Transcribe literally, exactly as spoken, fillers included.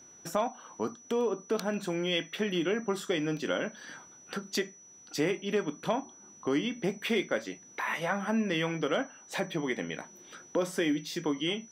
그래서 어떠어떠한 종류의 편리를 볼 수가 있는지를 특집 제일 회부터 거의 백 회까지 다양한 내용들을 살펴보게 됩니다. 버스의 위치 보기,